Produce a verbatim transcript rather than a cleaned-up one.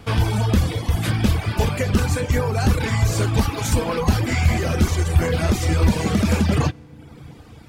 Porque me enseñó la risa cuando solo había desesperación.